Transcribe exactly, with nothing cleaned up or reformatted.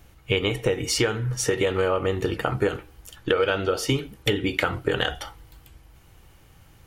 En esta edición sería nuevamente el campeón, logrando así el bicampeonato.